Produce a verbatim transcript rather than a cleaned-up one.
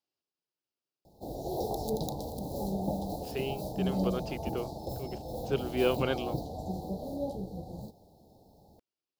Sí, tiene un botón chiquitito. Como que se le olvidó ponerlo.